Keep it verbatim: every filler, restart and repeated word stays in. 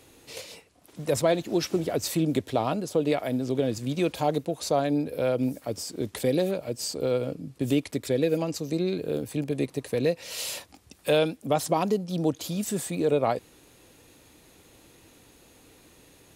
Das war ja nicht ursprünglich als Film geplant. Es sollte ja ein sogenanntes Videotagebuch sein, ähm, als äh, Quelle, als äh, bewegte Quelle, wenn man so will, äh, filmbewegte Quelle. Ähm, was waren denn die Motive für Ihre Reise?